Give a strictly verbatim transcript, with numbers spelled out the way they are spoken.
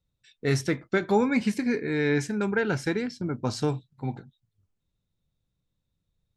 Este, pe- ¿cómo me dijiste que eh, es el nombre de la serie? Se me pasó. Como que.